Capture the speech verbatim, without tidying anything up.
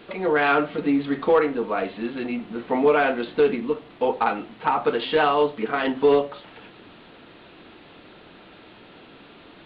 Looking around for these recording devices, and he, from what I understood, he looked on top of the shelves, behind books.